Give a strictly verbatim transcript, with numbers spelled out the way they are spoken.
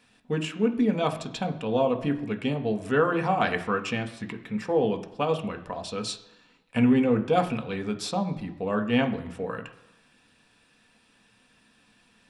which would be enough to tempt a lot of people to gamble very high for a chance to get control of the plasmoid process, and we know definitely that some people are gambling for it.